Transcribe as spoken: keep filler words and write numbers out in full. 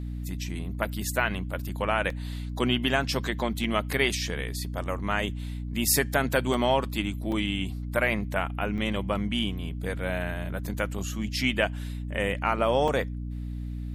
in Pakistan in particolare, con il bilancio che continua a crescere. Si parla ormai di settantadue morti, di cui trenta almeno bambini, per eh, l'attentato suicida eh, a Lahore.